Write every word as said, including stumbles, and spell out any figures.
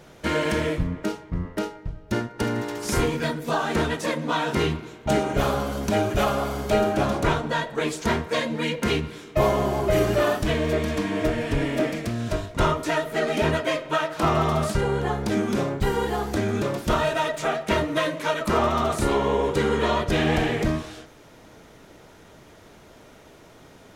Hey. See them fly on a ten-mile heat. Do-da, do-da, do-da, round that racetrack, then repeat. Oh, do-da, hey. Long-tailed filly and a big black horse. Do-da, do-da, do-da, do-da, fly that track and then cut across. Oh, do-da, day.